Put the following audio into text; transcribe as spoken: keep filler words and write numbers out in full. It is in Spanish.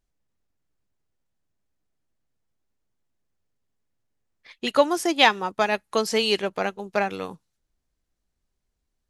¿Y cómo se llama para conseguirlo, para comprarlo?